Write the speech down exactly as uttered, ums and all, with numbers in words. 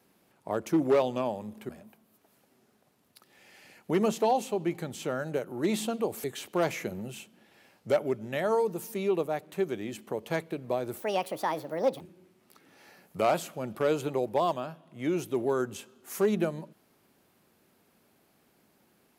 are too well known to end. We must also be concerned at recent expressions that would narrow the field of activities protected by the free exercise of religion. Thus, when President Obama used the words freedom